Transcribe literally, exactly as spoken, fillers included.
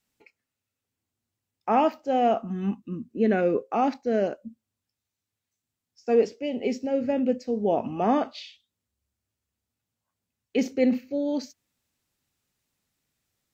after, you know, after, so it's been, it's November to what, March? It's been four